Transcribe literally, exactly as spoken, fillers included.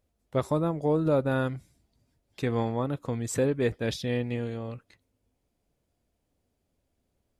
به خودم قول دادم که به عنوان کمیسر بهداشتی نیویورک